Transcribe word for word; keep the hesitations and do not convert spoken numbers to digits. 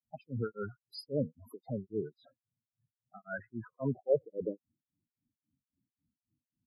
watching her sing for ten years. Uh, she's unqualified.